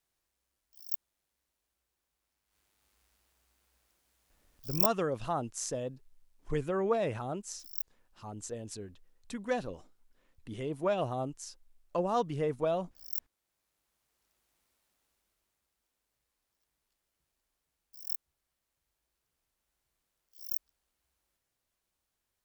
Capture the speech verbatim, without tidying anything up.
The mother of Hans said, "Whither away, Hans?" Hans answered, "To Gretel." "Behave well, Hans." "Oh, I'll behave well."